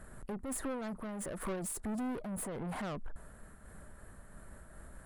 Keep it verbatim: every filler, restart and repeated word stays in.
Apis will likewise afford speedy and certain help.